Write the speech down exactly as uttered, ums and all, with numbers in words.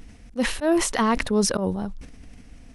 The first act was over.